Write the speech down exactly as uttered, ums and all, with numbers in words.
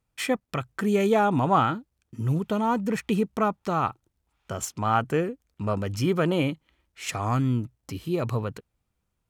ह्यः प्रक्रियया मम नूतना दृष्टिः प्राप्ता, तस्मात् मम जीवने शान्तिः अभवत्।